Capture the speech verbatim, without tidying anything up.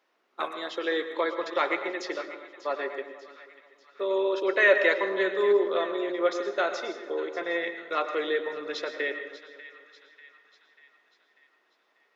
আমি আসলে কয়েক বছর আগে কিনেছিলাম বাজাইতে। তো ওটাই আর কি, এখন যেহেতু আমি ইউনিভার্সিটিতে আছি তো এখানে রাত হইলে বন্ধুদের সাথে